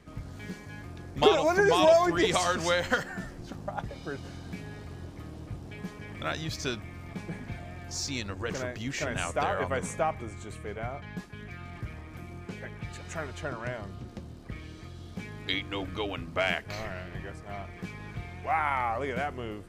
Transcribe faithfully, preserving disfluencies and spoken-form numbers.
Model, Model three hardware. Drivers. They're not used to seeing a retribution can I, can I out stop? there. If I the... stop, does it just fade out? I'm trying to turn around. Ain't no going back. All right, I guess not. Wow, look at that move.